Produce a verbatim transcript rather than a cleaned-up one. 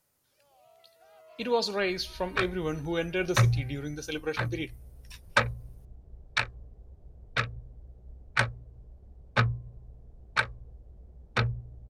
It was raised from everyone who entered the city during the celebration period.